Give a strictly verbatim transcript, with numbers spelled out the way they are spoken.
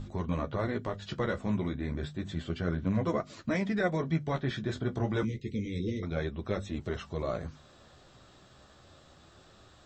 Coordonatoare, participarea Fondului de Investiții Sociale din Moldova, înainte de a vorbi poate și despre problematica mai largă a educației preșcolare.